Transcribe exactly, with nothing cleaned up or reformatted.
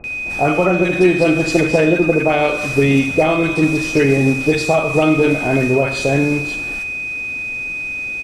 And what I'm going to do is I'm just going to say a little bit about the garment industry in this part of London and in the West End.